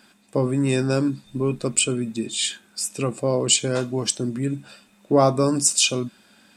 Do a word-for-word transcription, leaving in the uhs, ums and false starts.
Powinienem był to przewidzieć — strofował się głośno Bill, kładąc strzelbę.